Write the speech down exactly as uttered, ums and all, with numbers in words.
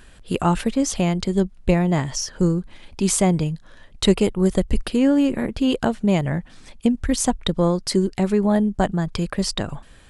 He offered his hand to the Baroness, who, descending, took it with a peculiarity of manner imperceptible to everyone but Monte Cristo.